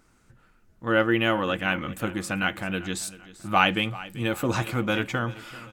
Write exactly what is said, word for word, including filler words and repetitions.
wherever, you know, where like I'm, I'm focused on not kind of just vibing, you know, for lack of a better term.